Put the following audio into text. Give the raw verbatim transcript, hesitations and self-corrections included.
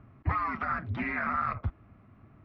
Pull that gear up!